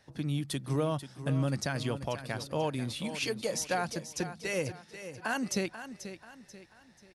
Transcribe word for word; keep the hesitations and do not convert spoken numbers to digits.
helping you to grow and monetize your podcast audience. You should get started today and take